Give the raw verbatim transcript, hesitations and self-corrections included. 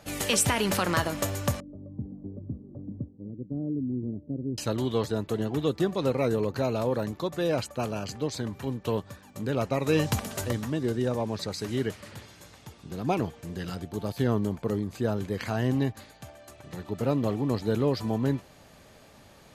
Estar informado. Hola, ¿qué tal? Muy buenas tardes. Saludos de Antonio Agudo. Tiempo de radio local ahora en COPE hasta las dos en punto de la tarde. En mediodía vamos a seguir de la mano de la Diputación Provincial de Jaén, recuperando algunos de los momentos